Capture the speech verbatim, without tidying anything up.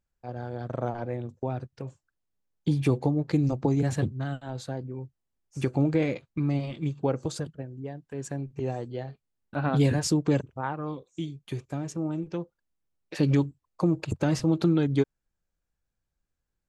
para agarrar en el cuarto. Y yo como que no podía hacer nada, o sea, yo, yo como que me, mi cuerpo se rendía ante esa entidad ya. Y Ajá. era súper raro. Y yo estaba en ese momento, o sea, yo como que estaba en ese momento donde yo